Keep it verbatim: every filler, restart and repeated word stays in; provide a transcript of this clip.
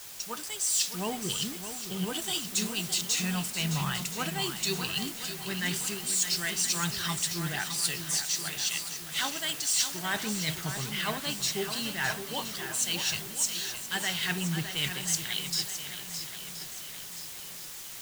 What are they scrolling? What are they doing to turn off their mind? What are they doing when they feel stressed or uncomfortable about a certain situation? How are they describing their problem? How are they talking about it? What conversations are they having with their best mate?